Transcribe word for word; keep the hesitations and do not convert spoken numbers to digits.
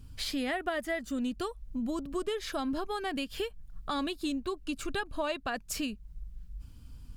Share বাজারজনিত বুদ্বুদের সম্ভাবনা দেখে আমি কিন্তু কিছুটা ভয় পাচ্ছি।